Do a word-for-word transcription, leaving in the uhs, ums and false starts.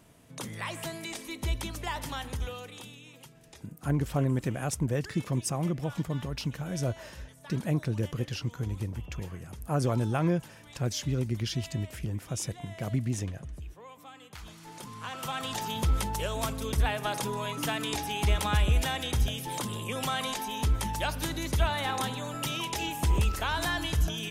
Angefangen mit dem Ersten Weltkrieg, vom Zaun gebrochen vom deutschen Kaiser, dem Enkel der britischen Königin Victoria. Also eine lange, teils schwierige Geschichte mit vielen Facetten. Gabi Biesinger.